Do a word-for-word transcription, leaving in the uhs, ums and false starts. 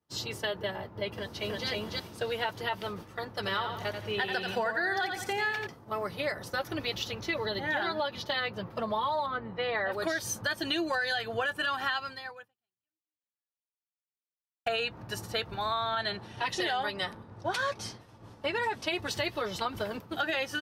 She said that they couldn't change, change it, so we have to have them print them out at the at the porter like stand when we're here. So that's going to be interesting too. We're going to yeah. get our luggage tags and put them all on there. Of which, course, that's a new worry. Like, what if they don't have them there? What if they tape just tape them on? And actually, you know, I didn't bring that. What? They better have tape or staplers or something. Okay, so